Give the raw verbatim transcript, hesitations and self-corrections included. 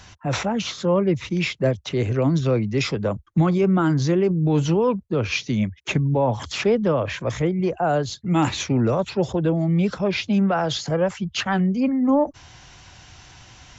هفتش سال پیش در تهران زایده شدم. ما یه منزل بزرگ داشتیم که باغچه داشت و خیلی از محصولات رو خودمون میکاشتیم و از طرفی چندین نوع